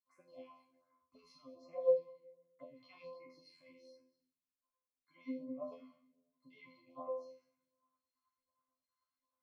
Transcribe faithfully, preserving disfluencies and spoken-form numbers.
Clear, puts on his head, and Kate takes his face. Good evening, mother. Good evening, Hans.